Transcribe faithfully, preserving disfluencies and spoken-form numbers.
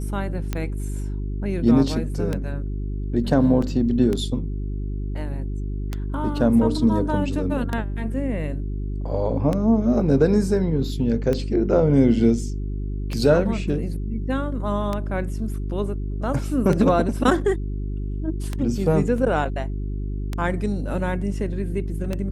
Side Effects. Hayır Yeni galiba çıktı. izlemedim. Rick and Hmm, Morty'yi biliyorsun. evet. Rick Aa, and sen Morty'nin bundan daha önce mi yapımcılarından. önerdin? Aha, neden izlemiyorsun ya? Kaç kere daha önereceğiz? Güzel bir Ama şey. izleyeceğim. Aa, kardeşim sık boğaz etmez misiniz acaba lütfen? Lütfen. İzleyeceğiz herhalde. Her gün önerdiğin şeyleri izleyip izlemediğim